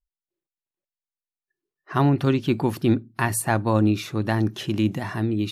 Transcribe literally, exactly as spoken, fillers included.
همونطوری که گفتیم عصبانی شدن کلید همه